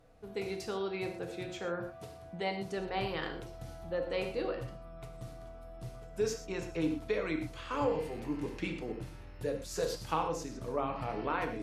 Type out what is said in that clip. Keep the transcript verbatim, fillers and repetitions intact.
the utility of the future, then demand that they do it. This is a very powerful group of people that sets policies around our livelihood.